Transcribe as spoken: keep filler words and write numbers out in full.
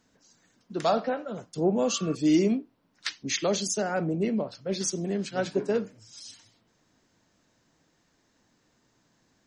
מדובר כאן על התרומו שמביאים משלוש עשרה המינים או חמש עשרה מינים שרש כותב.